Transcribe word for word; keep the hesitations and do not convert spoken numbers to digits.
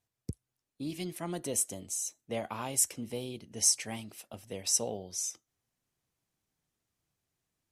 Even from a distance, their eyes conveyed the strength of their souls.